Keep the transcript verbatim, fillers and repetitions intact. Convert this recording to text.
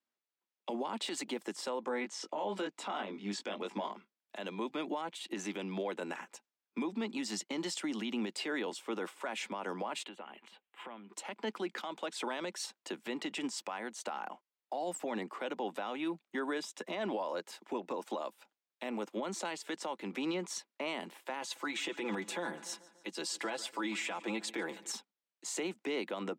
A watch is a gift that celebrates all the time you spent with Mom, and a Movement watch is even more than that. Movement uses industry-leading materials for their fresh modern watch designs, from technically complex ceramics to vintage-inspired style, all for an incredible value your wrist and wallet will both love. And with one-size-fits-all convenience and fast free shipping and returns, it's a stress-free shopping experience. Save big on the